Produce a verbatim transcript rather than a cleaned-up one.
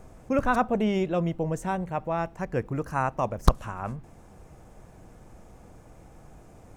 คุณลูกค้าครับพอดีเรามีโปรโมชั่นครับว่าถ้าเกิดคุณลูกค้าตอบแบบสอบถาม